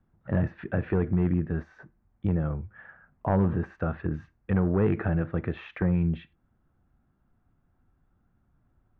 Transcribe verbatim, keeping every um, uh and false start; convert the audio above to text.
And I, f- I feel like maybe this, you know, all of this stuff is in a way kind of like a strange